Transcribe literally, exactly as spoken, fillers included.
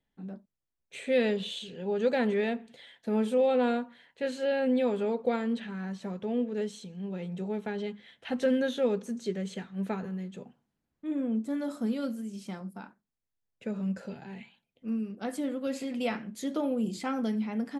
的。确实，我就感觉怎么说呢，就是你有时候观察小动物的行为，你就会发现它真的是有自己的想法的那种，嗯，真的很有自己想法。就很可爱。嗯，而且如果是两只动物以上的，你还能看